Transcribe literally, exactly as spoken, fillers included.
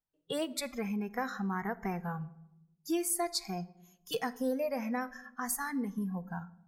एकजुट रहने का हमारा पैगाम। ये सच है कि अकेले रहना आसान नहीं होगा,